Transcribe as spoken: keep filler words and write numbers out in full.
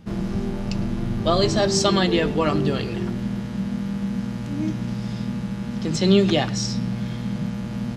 Well, at least I have some idea of what I'm doing now. Continue? Yes.